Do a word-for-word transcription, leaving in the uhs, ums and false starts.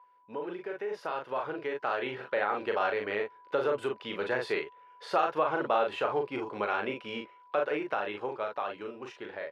مملکت ساتواہن کے تاریخ قیام کے بارے میں تذبذب کی وجہ سے ساتواہن بادشاہوں کی حکمرانی کی قطعی تاریخوں کا تعین مشکل ہے۔